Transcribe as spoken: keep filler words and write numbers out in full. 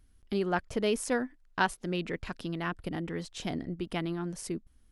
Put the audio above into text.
"Any luck today, sir?" asked the Major, tucking a napkin under his chin and beginning on the soup.